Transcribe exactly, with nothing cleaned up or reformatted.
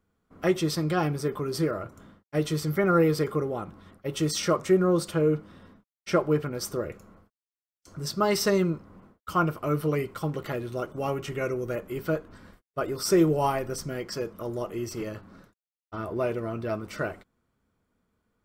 H S in-game is equal to zero. H S Infinity is equal to one. H S Shop General is two. Shop Weapon is three. This may seem kind of overly complicated, like why would you go to all that effort? But you'll see why this makes it a lot easier uh, later on down the track.